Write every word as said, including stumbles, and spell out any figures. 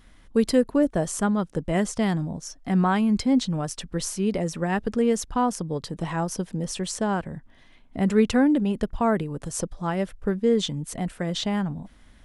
We took with us some of the best animals, and my intention was to proceed as rapidly as possible to the house of Mister Sutter, and return to meet the party with a supply of provisions and fresh animals.